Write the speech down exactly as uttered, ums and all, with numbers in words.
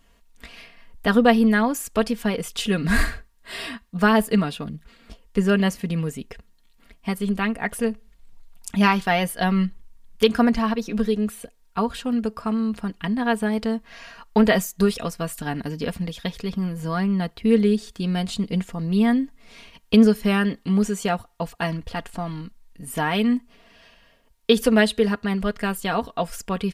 Darüber hinaus, Spotify ist schlimm. War es immer schon. Besonders für die Musik. Herzlichen Dank, Axel. Ja, ich weiß, ähm, den Kommentar habe ich übrigens auch schon bekommen von anderer Seite und da ist durchaus was dran. Also die Öffentlich-Rechtlichen sollen natürlich die Menschen informieren. Insofern muss es ja auch auf allen Plattformen sein. Ich zum Beispiel habe meinen Podcast ja auch auf Spotify